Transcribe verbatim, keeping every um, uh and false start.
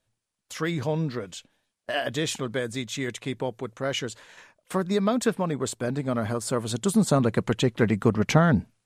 three hundred additional beds each year to keep up with pressures. For the amount of money we're spending on our health service, it doesn't sound like a particularly good return.